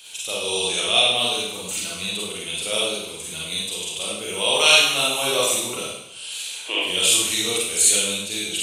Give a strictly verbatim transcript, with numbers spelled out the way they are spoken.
estado de alarma, del confinamiento perimetral, del confinamiento total, pero ahora hay una nueva figura que ha surgido especialmente